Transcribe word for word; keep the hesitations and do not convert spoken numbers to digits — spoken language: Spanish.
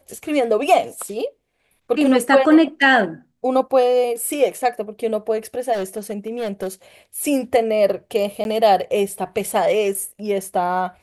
escribiendo bien, ¿sí? Y Porque no uno está puede, conectado. uno puede, sí, exacto, porque uno puede expresar estos sentimientos sin tener que generar esta pesadez y esta